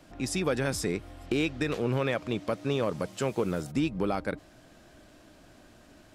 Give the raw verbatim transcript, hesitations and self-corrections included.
इसी वजह से एक दिन उन्होंने अपनी पत्नी और बच्चों को नजदीक बुलाकर